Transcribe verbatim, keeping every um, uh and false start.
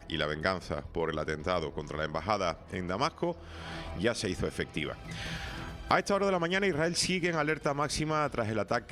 y la venganza por el atentado contra la embajada en Damasco ya se hizo efectiva. A esta hora de la mañana Israel sigue en alerta máxima tras el ataque